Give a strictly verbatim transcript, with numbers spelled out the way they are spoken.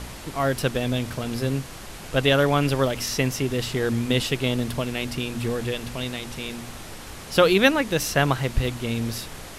are to Bama and Clemson. But the other ones were like Cincy this year, Michigan in twenty nineteen, Georgia in twenty nineteen. So even like the semi-big games